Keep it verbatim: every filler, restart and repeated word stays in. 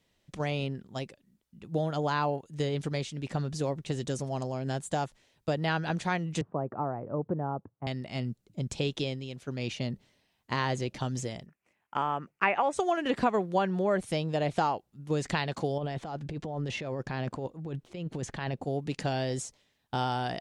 brain like won't allow the information to become absorbed because it doesn't want to learn that stuff. But now I'm, I'm trying to just like, all right, open up and and and take in the information as it comes in. Um, I also wanted to cover one more thing that I thought was kind of cool, and I thought the people on the show were kind of cool, would think was kind of cool, because uh,